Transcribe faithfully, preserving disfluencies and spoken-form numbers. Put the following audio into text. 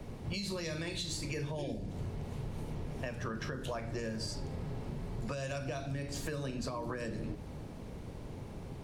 Usually I'm anxious to get home after a trip like this, but I've got mixed feelings already.